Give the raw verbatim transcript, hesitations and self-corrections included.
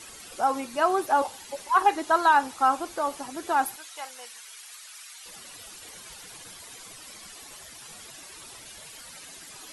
او يتجوز، او واحد بيطلع خطيبته او صاحبته على السوشيال ميديا.